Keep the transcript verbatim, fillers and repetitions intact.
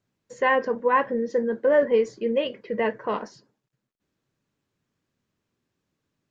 A set of weapons and abilities unique to that class.